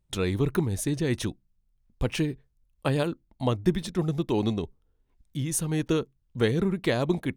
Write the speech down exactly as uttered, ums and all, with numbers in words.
ഡ്രൈവർക്ക് മെസ്സേജ് അയച്ചു, പക്ഷേ അയാൾ മദ്യപിച്ചിട്ടുണ്ടെന്ന് തോന്നുന്നു. ഈ സമയത്ത് വേറൊരു ക്യാബും കിട്ടാൻ